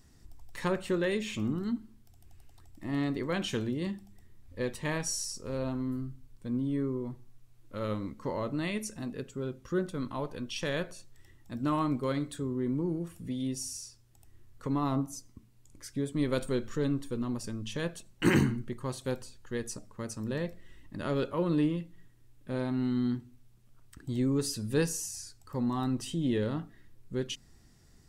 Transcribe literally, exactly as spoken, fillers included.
calculation, and eventually it has um, the new um, coordinates, and it will print them out in chat. And now I'm going to remove these commands, excuse me, that will print the numbers in chat because that creates quite some lag, and I will only um, use this command here, which